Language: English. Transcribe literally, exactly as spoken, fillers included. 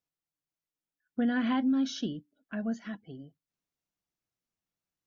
When I had my sheep, I was happy.